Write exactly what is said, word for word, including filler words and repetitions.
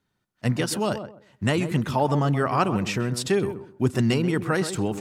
And guess what? Now you can call them on your auto insurance too with the Name Your Price tool